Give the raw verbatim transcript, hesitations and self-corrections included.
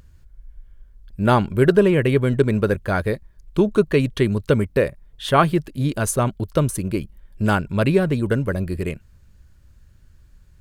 நாம் விடுதலை அடைய வேண்டும் என்பதற்காக தூக்குக் கயிற்றை முத்தமிட்ட ஷாஹித் இ அசாம் உத்தம் சிங்கை நான் மரியாதையுடன் வணங்குகிறேன்.